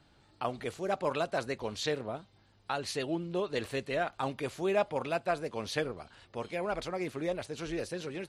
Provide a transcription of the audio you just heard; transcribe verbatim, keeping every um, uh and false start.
aunque fuera por latas de conserva, al segundo del C T A, aunque fuera por latas de conserva, porque era una persona que influía en ascensos y descensos. Yo